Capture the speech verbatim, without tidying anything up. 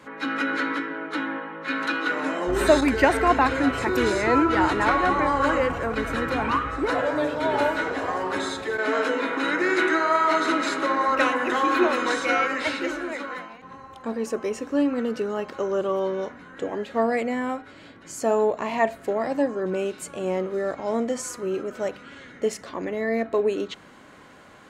So we just got back from checking in. Yeah, now we got our luggage over to the dorm. Okay, so basically I'm gonna do like a little dorm tour right now. So I had four other roommates and we were all in this suite with like this common area, but we each